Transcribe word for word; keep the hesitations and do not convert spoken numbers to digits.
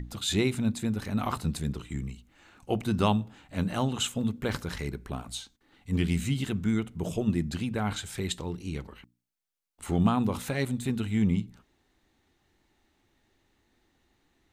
zevenentwintig en achtentwintig juni. Op de Dam en elders vonden plechtigheden plaats. In de rivierenbuurt begon dit driedaagse feest al eerder. Voor maandag vijfentwintig juni